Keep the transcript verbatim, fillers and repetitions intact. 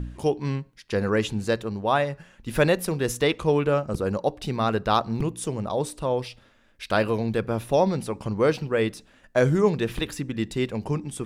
Gruppen, Generation Z und Y, die Vernetzung der Stakeholder, also eine optimale Datennutzung und Austausch, Steigerung der Performance und Conversion Rate, Erhöhung der Flexibilität und Kundenzufriedenheit